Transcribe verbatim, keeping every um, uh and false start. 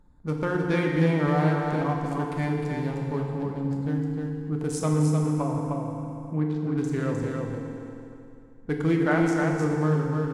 The third day being arrived, an officer came to the young Fort Warminster with a summons to follow, which with a zero zero. The Glee grants after the murder, murder.